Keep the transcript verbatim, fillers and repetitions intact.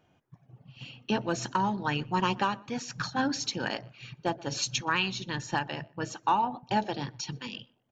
It was only when I got this close to it that the strangeness of it was all evident to me.